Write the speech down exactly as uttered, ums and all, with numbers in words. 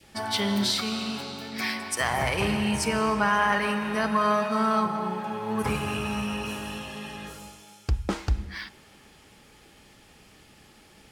珍惜在一九八零的某个屋顶。